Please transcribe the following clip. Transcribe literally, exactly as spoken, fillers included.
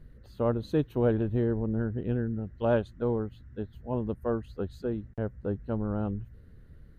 sort of situated here when they're entering the glass doors. It's one of the first they see after they come around